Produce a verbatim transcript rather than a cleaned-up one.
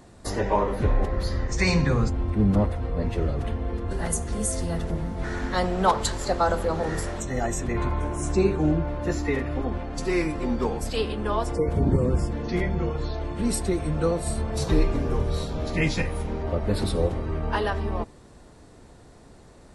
Step out of your homes. Stay indoors. Do not venture out. Guys, please stay at home and not step out of your homes. Stay isolated. Stay home. Just stay at home. Stay indoors. Stay indoors. Stay indoors. Stay indoors. Please stay indoors. Stay indoors. Stay safe. God bless us all. I love you all.